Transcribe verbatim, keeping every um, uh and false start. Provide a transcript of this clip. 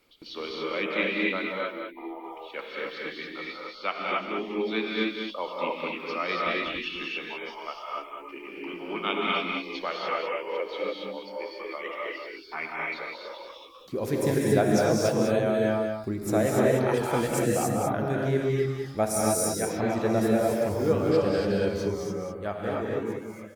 Soweit ich habe festgestellt, dass Sachen bezogen sind auf die polizeitechnische Demonstration. Die Bewohner, die zwei Tage verzögern aus dem Bereich des Einheitsens. Die offizielle Bilanz von der Polizei hat acht verletzte Beamten angegeben. Was ja, haben Sie denn dafür auf der höheren Stelle? Ja, ja.